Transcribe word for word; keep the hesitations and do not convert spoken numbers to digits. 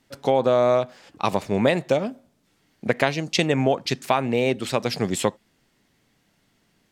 кода, а в момента да кажем, че, не мо... че това не е достатъчно висок